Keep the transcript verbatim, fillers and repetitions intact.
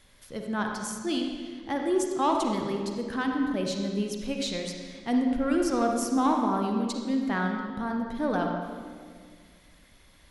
if not to sleep, at least alternately to the contemplation of these pictures and the perusal of a small volume which had been found upon the pillow.